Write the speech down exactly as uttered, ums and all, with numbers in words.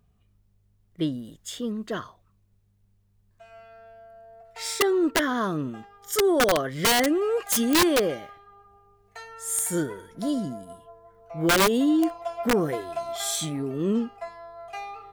李清照。生当作人杰，死亦为鬼雄。